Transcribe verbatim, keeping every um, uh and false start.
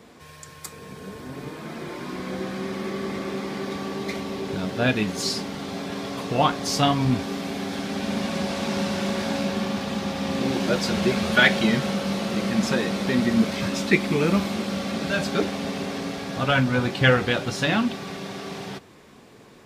Now that is quite some... Ooh, that's a big vacuum. You can see it bending the plastic a little. But that's good. I don't really care about the sound.